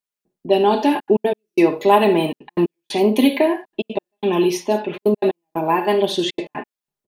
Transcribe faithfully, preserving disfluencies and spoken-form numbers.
Denota una visió clarament androcèntrica i paternalista profundament arrelada en la societat.